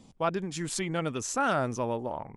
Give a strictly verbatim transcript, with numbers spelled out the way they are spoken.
Why didn't you see none of the signs all along?